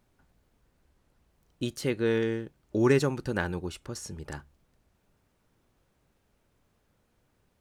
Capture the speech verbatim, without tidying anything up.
이 책을 오래전부터 나누고 싶었습니다.